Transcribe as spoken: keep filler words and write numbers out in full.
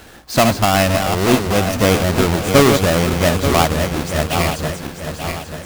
sometime late Wednesday and early Thursday, and again, it's Friday, that chance.